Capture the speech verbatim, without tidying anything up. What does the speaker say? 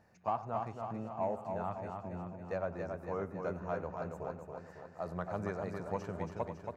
Sprachnachrichten auf die Nachrichten derer, der sie folgen, dann halt auch antworten. Also man kann sich das eigentlich so vorstellen wie ein Trott.